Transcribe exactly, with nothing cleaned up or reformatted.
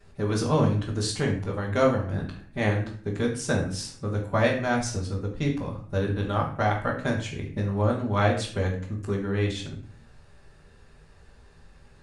It was owing to the strength of our government and the good sense of the quiet masses of the people that it did not wrap our country in one widespread conflagration.